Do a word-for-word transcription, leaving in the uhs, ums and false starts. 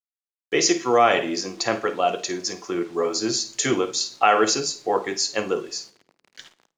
Basic varieties in temperate latitudes include roses, tulips, irises, orchids, and lilies.